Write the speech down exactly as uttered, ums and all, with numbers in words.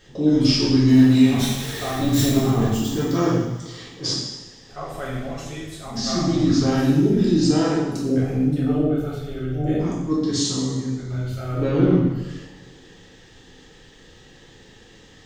Coisas sobre o meio ambiente como funcionamento sustentável, sensibilizar e mobilizar com a proteção da